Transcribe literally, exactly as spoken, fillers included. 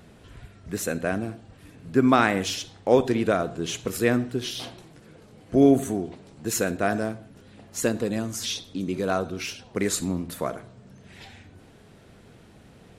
de Santana, demais autoridades presentes, povo de Santana, santanenses imigrados por esse mundo de fora.